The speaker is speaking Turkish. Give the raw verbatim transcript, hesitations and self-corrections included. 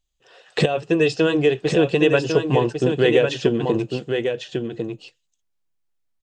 Kıyafetini değiştirmen gerekmesi mekaniği bence çok mantıklı ve gerçekçi bir mekanik ve gerçekçi bir mekanik.